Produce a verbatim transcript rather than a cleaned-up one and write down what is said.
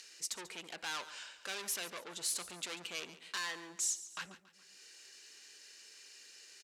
It's talking about going sober or just stopping drinking, and I'm